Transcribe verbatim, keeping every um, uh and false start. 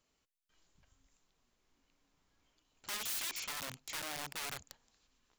поищи фильм темный город